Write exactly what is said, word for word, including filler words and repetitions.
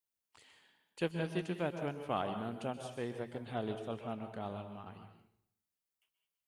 Defnyddid y feddwen fai mewn transfeydd a gynhelyd fel rhan o galar mai.